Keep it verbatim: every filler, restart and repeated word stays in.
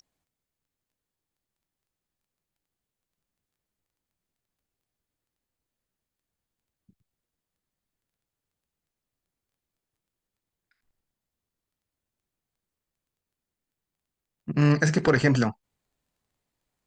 Mm, es que, por ejemplo,